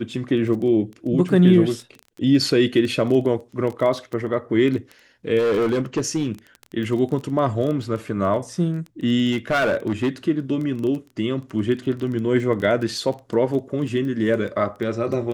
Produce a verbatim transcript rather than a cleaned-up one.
do time que ele jogou, o último que ele jogou, isso aí, que ele chamou o Gronkowski pra jogar com ele. É, eu lembro que, assim, ele jogou contra o Mahomes na final. Sim. E, cara, o jeito que ele dominou o tempo, o jeito que ele dominou as jogadas, só prova o quão gênio ele era. Apesar da